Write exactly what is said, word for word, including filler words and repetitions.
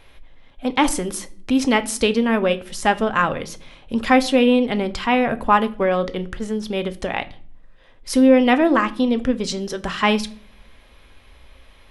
In essence, these nets stayed in our wake for several hours, incarcerating an entire aquatic world in prisons made of thread. So we were never lacking in provisions of the highest